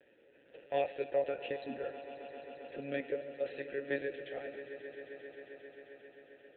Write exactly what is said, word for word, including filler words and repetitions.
asked Doctor Kissinger to make a, a secret visit to China.